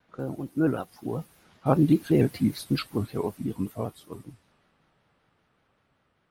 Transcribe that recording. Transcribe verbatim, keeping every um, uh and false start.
und Müllabfuhr haben die kreativsten Sprüche auf ihren Fahrzeugen.